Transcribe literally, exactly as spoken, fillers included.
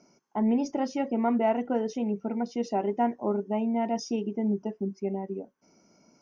Administrazioak eman beharreko edozein informazio sarritan ordainarazi egiten dute funtzionarioek.